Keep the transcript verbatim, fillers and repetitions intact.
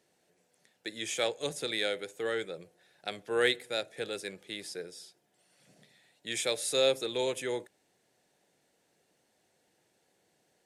But you shall utterly overthrow them and break their pillars in pieces. You shall serve the Lord your God